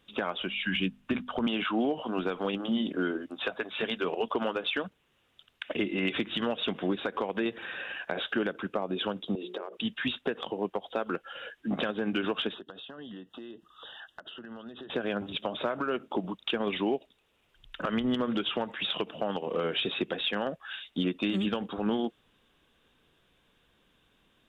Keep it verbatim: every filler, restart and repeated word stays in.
à ce sujet dès le premier jour. Nous avons émis euh, une certaine série de recommandations. Et, et effectivement, si on pouvait s'accorder à ce que la plupart des soins de kinésithérapie puissent être reportables une quinzaine de jours chez ces patients, il était absolument nécessaire et indispensable qu'au bout de quinze jours, un minimum de soins puisse reprendre euh, chez ces patients. Il était mmh. évident pour nous